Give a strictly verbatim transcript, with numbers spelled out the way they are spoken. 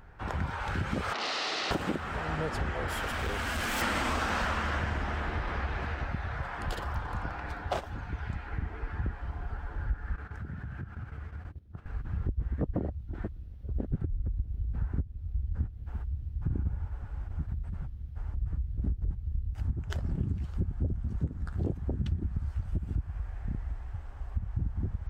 That's just good.